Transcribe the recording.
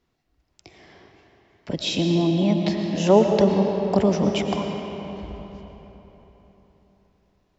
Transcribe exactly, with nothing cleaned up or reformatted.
Почему нет желтого кружочка?